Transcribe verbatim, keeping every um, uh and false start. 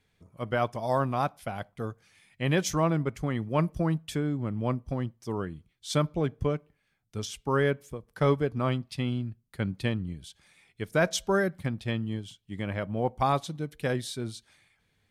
about the R naught factor, and it's running between one point two and one point three. Simply put, the spread for COVID nineteen continues. If that spread continues, you're going to have more positive cases.